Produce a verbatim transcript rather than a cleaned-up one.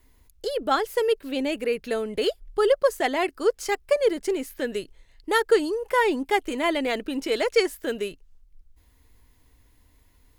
ఈ బాల్సమిక్ వినైగ్రేట్లో ఉండే పులుపు సలాడ్కు చక్కని రుచిని ఇస్తుంది, నాకు ఇంకా ఇంకా తినాలని అనిపించేలా చేస్తుంది.